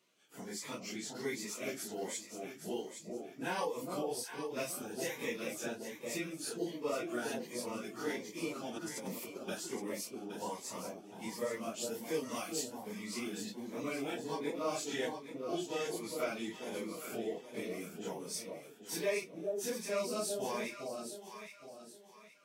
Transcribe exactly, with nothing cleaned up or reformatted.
from his country's greatest export, wool. Now, of course, less than a decade later, Tim's Allbird brand is one of the great e-commerce stories of our time. He's very much the Phil Knight of New Zealand, and when it went public last year, Allbirds was valued at over four billion dollars. Today, Tim tells us why.